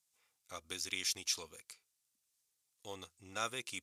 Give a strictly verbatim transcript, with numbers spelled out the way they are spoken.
a bezriešny človek. On naveky